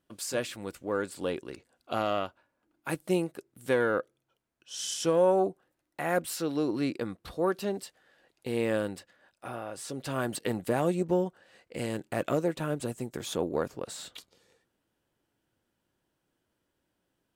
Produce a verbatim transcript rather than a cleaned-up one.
obsession with words lately. Uh, I think they're so absolutely important and uh, sometimes invaluable, and at other times I think they're so worthless.